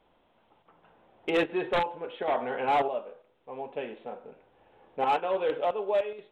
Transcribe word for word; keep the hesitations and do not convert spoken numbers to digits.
is this ultimate sharpener, and I love it. I'm going to tell you something. Now, I know there's other ways